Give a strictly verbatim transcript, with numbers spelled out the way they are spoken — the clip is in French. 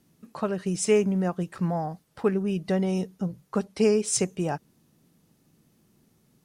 colorisé numériquement pour lui donner un côté sépia.